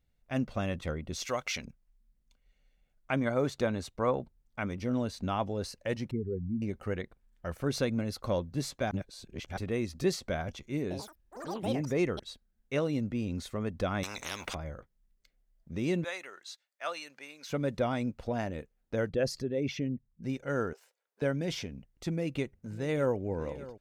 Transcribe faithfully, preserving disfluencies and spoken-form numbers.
and planetary destruction. I'm your host, Dennis Bro. I'm a journalist, novelist, educator, and media critic. Our first segment is called Dispatch. Today's dispatch is The Invaders, Alien Beings from a Dying Empire. The Invaders, alien beings from a dying planet. Their destination, the Earth. Their mission, to make it their world.